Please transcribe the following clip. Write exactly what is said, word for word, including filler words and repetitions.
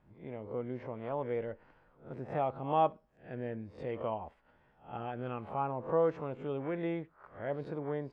you know, go neutral in the elevator, let the tail come up, and then take off. Uh, and then on final approach, when it's really windy, grab into the wind,